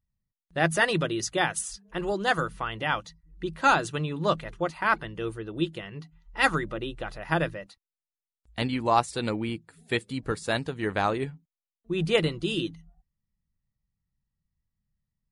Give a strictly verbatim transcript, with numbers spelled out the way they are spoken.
That's anybody's guess, and we'll never find out, because when you look at what happened over the weekend, everybody got ahead of it. And you lost in a week fifty percent of your value? We did indeed.